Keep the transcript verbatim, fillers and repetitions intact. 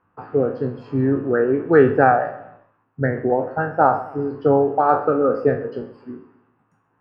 特镇区为位在美国堪萨斯州巴特勒县的镇区。